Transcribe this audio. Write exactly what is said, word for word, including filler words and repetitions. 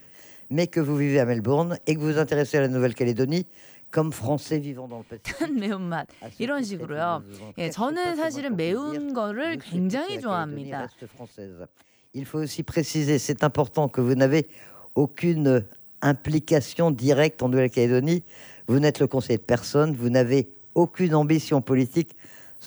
mais que vous vivez à Melbourne et que vous vous intéressez à la Nouvelle-Calédonie comme français vivant dans le Pacifique. 매운맛 이런 식으로요. 예, 저는 사실은 매운 거를 굉장히 좋아합니다. Il faut aussi préciser, c'est important que vous n'avez aucune implication directe en Nouvelle-Calédonie. Vous n'êtes le conseiller de personne, vous n'avez aucune ambition politique.